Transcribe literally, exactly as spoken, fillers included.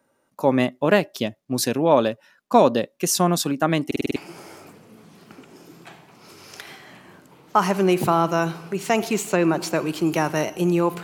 come orecchie, museruole, code, che sono solitamente... Our Heavenly Father, we thank you so much that we can gather in your